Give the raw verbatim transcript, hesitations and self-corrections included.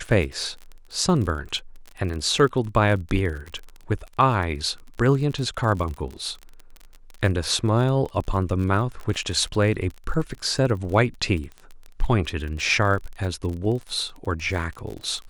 face, sunburnt and encircled by a beard, with eyes brilliant as carbuncles, and a smile upon the mouth which displayed a perfect set of white teeth, pointed and sharp as the wolf's or jackal's.